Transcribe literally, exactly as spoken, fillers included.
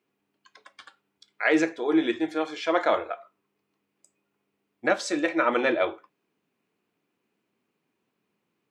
عايزك تقول لي الاثنين في نفس الشبكه ولا لا. نفس اللي احنا عملناه الاول.